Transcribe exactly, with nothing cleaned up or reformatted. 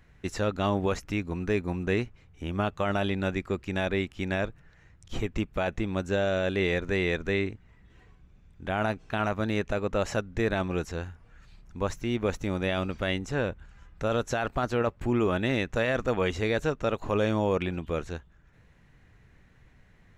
छ गाउँ बस्ती घुम्दै घुम्दै हिमा कर्णाली नदीको किनारै किनार खेतीपाती मजाले हेर्दै हेर्दै डाँडा काँडा पनि यताको त असाध्यै राम्रो छ। बस्ती बस्ती हुँदै आउनु पाइन्छ, तर चार पाँचवटा पुल भने तयार त भइसकेको छ, तर खोलैमा ओर्लिनुपर्छ।